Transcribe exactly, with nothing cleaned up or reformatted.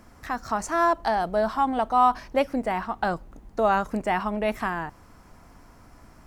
ค่ะขอทราบเอ่อเบอร์ห้องแล้วก็เลขกุญแจห้องเอ่อตัวกุญแจห้องด้วยค่ะ